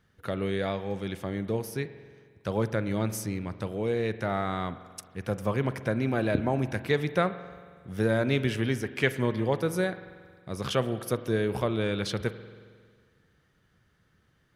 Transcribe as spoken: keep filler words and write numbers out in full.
קלו יערו ולפעמים דורסי, אתה רואה את הניואנסים, אתה רואה את, ה... את הדברים הקטנים האלה, על מה הוא מתעכב איתם, ואני בשבילי זה כיף מאוד לראות את זה, אז עכשיו הוא קצת יוכל לשתף